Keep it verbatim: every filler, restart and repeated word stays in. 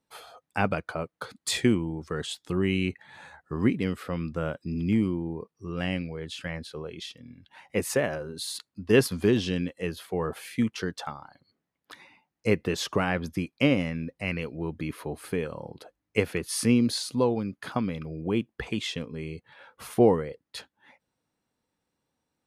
Habakkuk two, verse three, reading from the New Language Translation. It says, "This vision is for future time. It describes the end and it will be fulfilled. If it seems slow in coming, wait patiently for it.